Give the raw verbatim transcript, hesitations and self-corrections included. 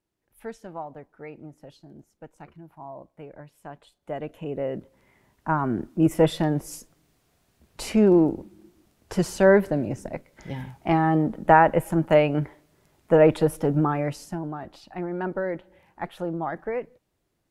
first of all, they're great musicians, but second of all, they are such dedicated um, musicians to to serve the music. Yeah. And that is something that I just admire so much. I remembered actually Margaret